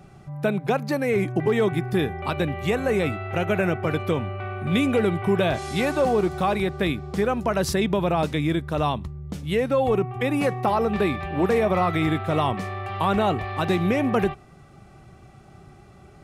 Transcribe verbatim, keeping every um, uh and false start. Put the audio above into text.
தன் கர்ஜனையை உபயோகித்து அதன் எல்லையை பிரகடனப்படுத்தும். நீங்களும் கூட ஏதோ ஒரு காரியத்தை திறம்பட செய்பவராக இருக்கலாம், ஏதோ ஒரு பெரிய தாளந்தை உடையவராக இருக்கலாம். ஆனால் அதை மேம்படுத்த